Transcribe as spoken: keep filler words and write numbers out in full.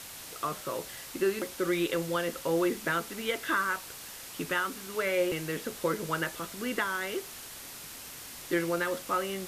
also, because he's three and one is always bound to be a cop. He found his way, and there's of course one that possibly dies. There's one that was probably in